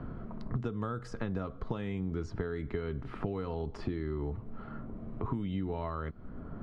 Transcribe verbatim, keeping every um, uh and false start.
the mercs end up playing this very good foil to who you are.